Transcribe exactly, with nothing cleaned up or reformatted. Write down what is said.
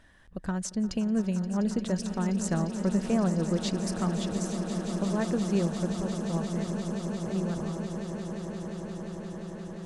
But Constantine Levine wanted to justify himself for the failing of which he was conscious, of lack of zeal for the public welfare, and he went on.